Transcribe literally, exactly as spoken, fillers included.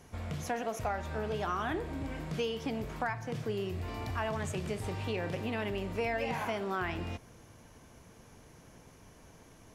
Surgical scars early on, mm-hmm. they can practically, I don't want to say disappear, but you know what I mean, very yeah. thin line.